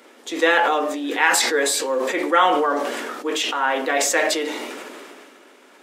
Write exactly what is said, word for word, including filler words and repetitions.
to that of the Ascaris, or pig roundworm, which I dissected